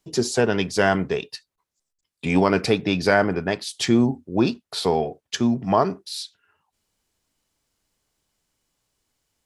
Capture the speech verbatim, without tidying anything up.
to set an exam date. Do you want to take the exam in the next two weeks or two months?